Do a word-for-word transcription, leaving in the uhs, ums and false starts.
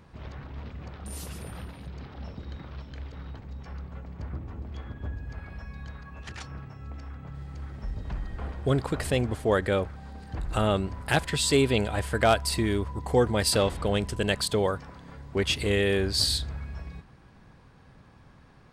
One quick thing before I go. Um, after saving, I forgot to record myself going to the next door, which is